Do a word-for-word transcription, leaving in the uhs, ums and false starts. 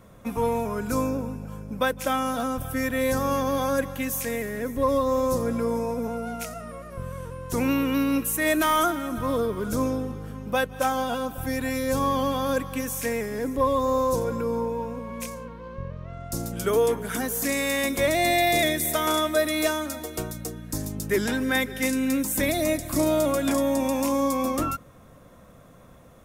बोलूं बता फिर और किसे बोलूं, तुमसे ना बोलूं बता फिर और किसे बोलूं। लोग हंसेंगे सांवरिया दिल में किन से खोलूं।